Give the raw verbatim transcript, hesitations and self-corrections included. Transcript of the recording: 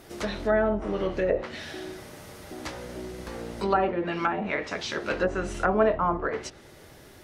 The brown's a little bit lighter than my hair texture, but this is, I want it ombre.